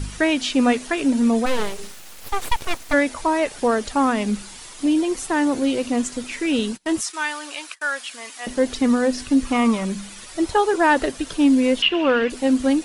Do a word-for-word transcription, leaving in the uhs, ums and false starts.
afraid she might frighten him away. Elsa kept very quiet for a time, leaning silently against a tree and smiling encouragement at her timorous companion, until the rabbit became reassured and blinked